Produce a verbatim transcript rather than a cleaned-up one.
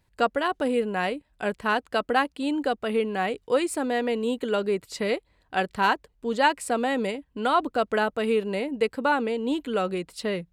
कपड़ा पहिरनाय अर्थात कपड़ा कीन कऽ पहिरनाय ओहि समयमे नीक लगैत छै अर्थात पूजाक समयमे नब कपड़ा पहिरने देखबामे नीक लगैत छै।